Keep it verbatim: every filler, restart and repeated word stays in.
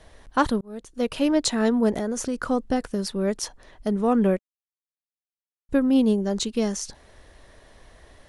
Afterward, there came a time when Annesley called back those words and wondered, deeper meaning than she guessed.